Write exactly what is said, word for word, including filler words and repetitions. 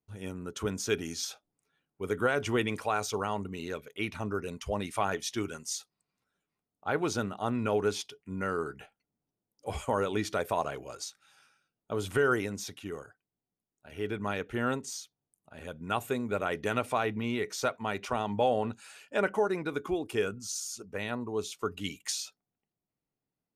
in the Twin Cities with a graduating class around me of eight hundred twenty-five students. I was an unnoticed nerd, or at least I thought I was. I was very insecure. I hated my appearance. I had nothing that identified me except my trombone, and according to the cool kids, band was for geeks.